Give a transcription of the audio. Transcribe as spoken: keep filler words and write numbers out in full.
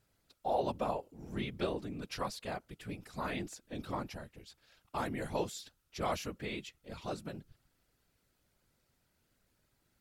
It's all about rebuilding the trust gap between clients and contractors. I'm your host, Joshua Page, a husband,